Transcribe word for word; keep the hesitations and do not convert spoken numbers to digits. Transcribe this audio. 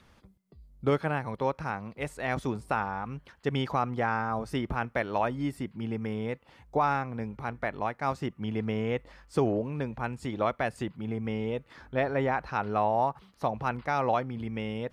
โดยขนาดของตัวถัง เอส แอล ศูนย์สาม จะมีความยาว สี่พันแปดร้อยยี่สิบ มิลลิเมตรกว้าง หนึ่งพันแปดร้อยเก้าสิบ มิลลิเมตรสูง หนึ่งพันสี่ร้อยแปดสิบ มิลลิเมตรและระยะฐานล้อ สองพันเก้าร้อย มิลลิเมตร